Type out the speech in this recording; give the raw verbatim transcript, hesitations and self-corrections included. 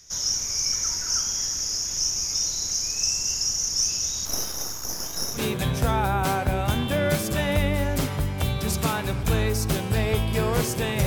Even try to understand, just find a place to make your stand.